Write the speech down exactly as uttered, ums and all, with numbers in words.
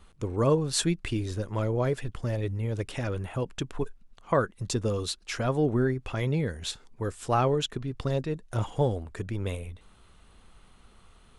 The row of sweet peas that my wife had planted near the cabin helped to put heart into those travel-weary pioneers. Where flowers could be planted, a home could be made.